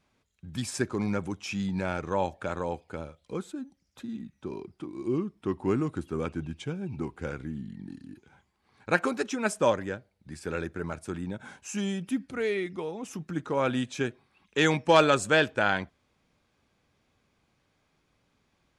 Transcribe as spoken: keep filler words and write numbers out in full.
Disse con una vocina roca roca: ho sentito tutto quello che stavate dicendo, carini. Raccontaci una storia, disse la lepre marzolina. Sì, ti prego, supplicò Alice, e un po' alla svelta anche.